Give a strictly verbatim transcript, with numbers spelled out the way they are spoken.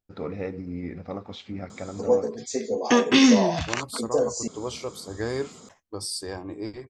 تقولها لي نتناقش فيها الكلام دوت. وانا بصراحة كنت بشرب سجاير، بس يعني ايه